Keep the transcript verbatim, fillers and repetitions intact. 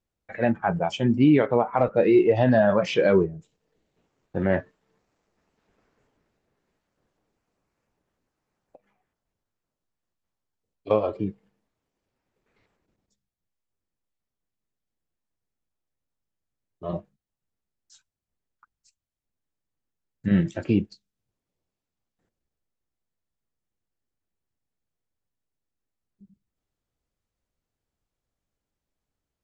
كلام حد، عشان دي يعتبر حركه ايه، اهانه وحشه قوي يعني. تمام. اه اكيد. اه. امم اكيد.